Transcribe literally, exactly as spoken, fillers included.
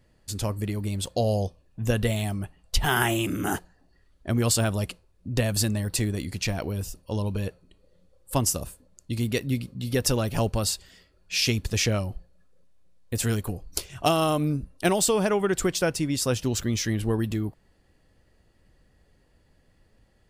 and talk video games all the damn time. And we also have like devs in there too that you could chat with a little bit. Fun stuff. You can get you you get to like help us shape the show. It's really cool. Um, and also head over to twitch dot t v slash dual screen streams where we do